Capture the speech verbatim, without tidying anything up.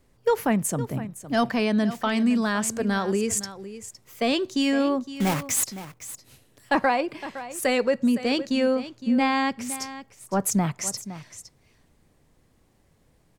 You'll find something. You'll find something. Okay, and then okay, finally, and then last, finally but last least, but not least, thank you. Thank you. Next. Next. All right? All right. Say it with me. Say thank, with you. me. thank you. Next. Next. What's next? What's next?